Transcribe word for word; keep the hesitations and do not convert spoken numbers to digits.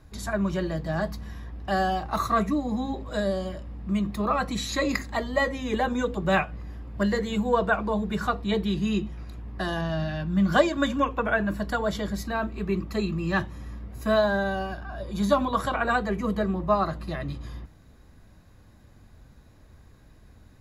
تسع مجلدات أخرجوه من تراث الشيخ الذي لم يطبع، والذي هو بعضه بخط يده من غير مجموع طبعا فتاوى شيخ الإسلام ابن تيمية. فجزاهم الله خير على هذا الجهد المبارك يعني.